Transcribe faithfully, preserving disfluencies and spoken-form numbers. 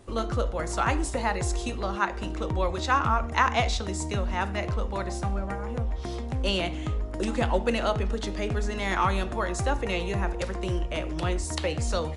little clipboard. So I used to have this cute little hot pink clipboard, which I, I actually still have that clipboard. It's somewhere around here. And you can open it up and put your papers in there and all your important stuff in there, and you have everything at one space. So